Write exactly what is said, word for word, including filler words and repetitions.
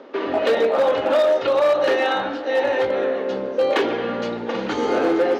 Te conozco de antes, tal vez